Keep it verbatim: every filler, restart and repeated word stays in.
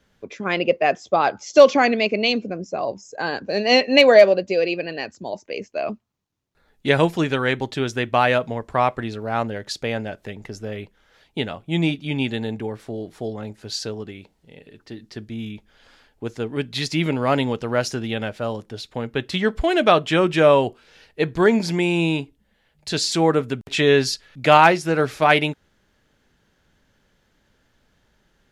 trying to get that spot, still trying to make a name for themselves. Uh, and, and they were able to do it even in that small space, though. Yeah, hopefully they're able to, as they buy up more properties around there, expand that thing, because they, you know, you need you need an indoor full full length facility to to be with the just even running with the rest of the N F L at this point. But to your point about JoJo, it brings me to sort of the bitches, guys that are fighting